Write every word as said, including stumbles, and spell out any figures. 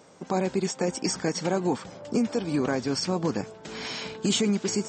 Пора перестать искать врагов. Интервью «Радио Свобода». Еще не посетили